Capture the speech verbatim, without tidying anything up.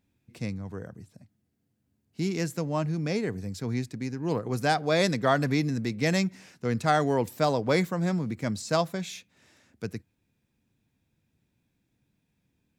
king over everything. He is the one who made everything, so he is to be the ruler. It was that way in the Garden of Eden in the beginning. The entire world fell away from him. We become selfish. But the